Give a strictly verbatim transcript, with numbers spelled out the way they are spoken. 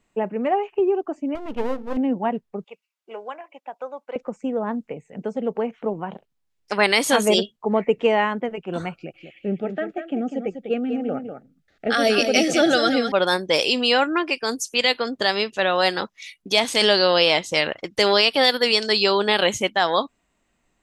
La primera vez que yo lo cociné me quedó bueno igual, porque lo bueno es que está todo precocido antes, entonces lo puedes probar Bueno, eso a ver sí. cómo te queda antes de que lo mezcles. Lo importante es que no se te queme en el horno. Eso es Ay, súper eso es lo más importante. importante. Y mi horno que conspira contra mí, pero bueno, ya sé lo que voy a hacer. Te voy a quedar debiendo yo una receta a vos.